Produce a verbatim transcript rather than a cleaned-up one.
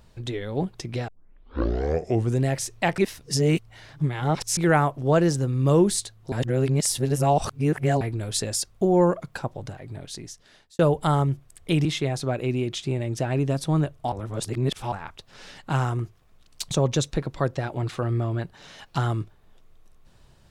do together over the next figure out what is the most diagnosis or a couple diagnoses. So um, A D, she asked about A D H D and anxiety. That's one that all of us fall apt. Um, so I'll just pick apart that one for a moment. Um,